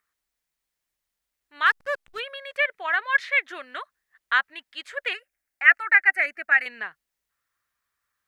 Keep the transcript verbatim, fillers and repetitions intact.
মাত্র দুই মিনিটের পরামর্শের জন্য আপনি কিছুতেই এত টাকা চাইতে পারেন না।